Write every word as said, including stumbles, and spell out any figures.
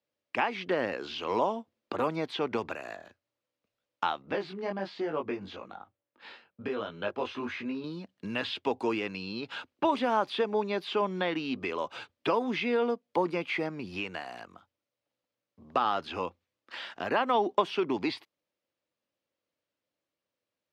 Každé zlo pro něco dobré. A vezměme si Robinsona. Byl neposlušný, nespokojený, pořád se mu něco nelíbilo, toužil po něčem jiném. Bác ho. Ranou osudu vystřelil